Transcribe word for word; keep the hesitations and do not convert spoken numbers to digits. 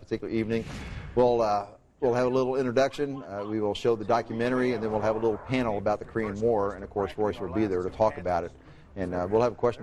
particular evening. We'll uh, we'll have a little introduction. Uh, we will show the documentary, and then we'll have a little panel about the Korean War, and of course Royce will be there to talk about it. And uh, we'll have a question.